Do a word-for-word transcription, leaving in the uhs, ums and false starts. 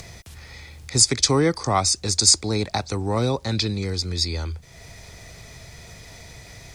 His Victoria Cross is displayed at the Royal Engineers Museum.